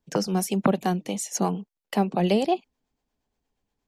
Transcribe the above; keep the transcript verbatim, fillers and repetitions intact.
más importantes son Campo Alegre,